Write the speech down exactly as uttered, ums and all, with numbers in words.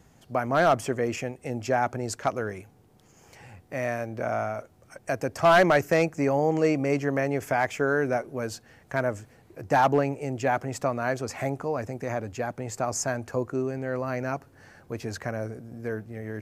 by my observation, in Japanese cutlery. And uh, at the time, I think the only major manufacturer that was kind of dabbling in Japanese-style knives was Henkel. I think they had a Japanese-style Santoku in their lineup, which is kind of their, you know, your